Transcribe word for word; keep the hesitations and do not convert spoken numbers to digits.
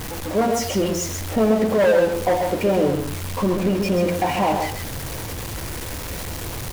Gretzky's third goal of the game, completing a hat.